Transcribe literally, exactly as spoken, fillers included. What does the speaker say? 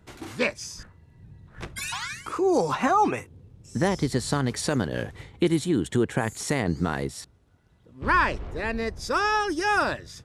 this. Cool helmet. That is a sonic summoner. It is used to attract sand mice. Right, and it's all yours.